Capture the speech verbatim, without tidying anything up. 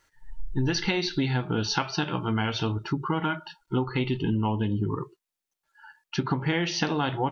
In this case, we have a subset of a Maris over two product located in Northern Europe. To compare satellite